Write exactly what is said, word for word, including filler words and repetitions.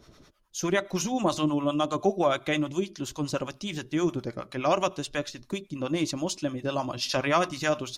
Suryakusuma sõnul on aga kogu aeg käinud võitlus konservatiivsete jõududega, kelle arvates peaksid kõik Indoneesia moslemid elama šariaadi seadust